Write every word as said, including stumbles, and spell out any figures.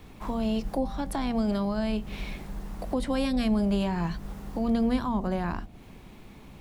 เฮ้ยกูเข้าใจมึงนะเว้ยกูช่วยยังไงมึงดีอ่ะกูนึกไม่ออกเลยอ่ะ